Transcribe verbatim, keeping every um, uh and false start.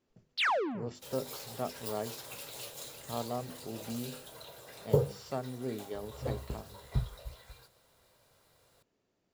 Roasted Duck Rice, Talam Ubi, and Shan Rui Yao Cai Tang.